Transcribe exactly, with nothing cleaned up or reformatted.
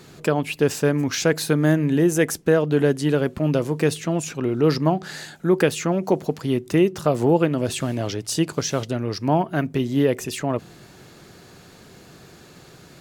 quarante-huit F M où chaque semaine, les experts de l'A D I L répondent à vos questions sur le logement, location, copropriété, travaux, rénovation énergétique, recherche d'un logement, impayé, accession à la